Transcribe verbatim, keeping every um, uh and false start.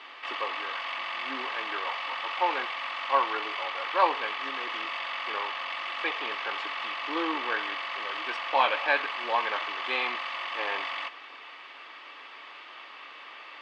It's about your, you and your opponent are really all that relevant. You may be, you know, thinking in terms of deep blue, where you, you know, you just plot ahead long enough in the game, and